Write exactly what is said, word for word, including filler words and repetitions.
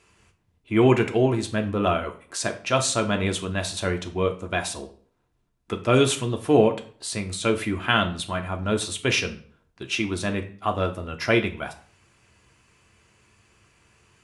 He ordered all his men below, except just so many as were necessary to work the vessel, that those from the fort, seeing so few hands, might have no suspicion that she was any other than a trading vessel.